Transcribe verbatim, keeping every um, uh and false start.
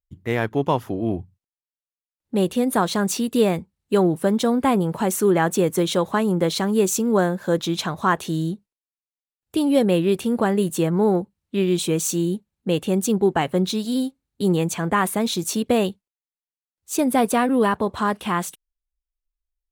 A I 播报服务。每天早上七点，用五分钟带您快速了解最受欢迎的商业新闻和职场话题。订阅每日听管理节目，日日学习，每天进步百分之一，一年强大三十七倍。现在加入 Apple Podcast。